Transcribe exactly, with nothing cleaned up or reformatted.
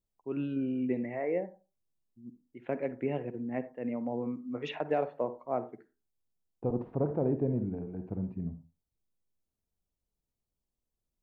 كل نهاية يفاجئك بيها غير النهاية التانية، وما هو مفيش حد يعرف يتوقعها على فكرة. طب اتفرجت على ايه تاني ل- لتارانتينو؟